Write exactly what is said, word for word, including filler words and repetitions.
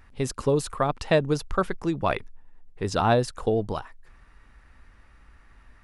His close-cropped head was perfectly white, his eyes coal black.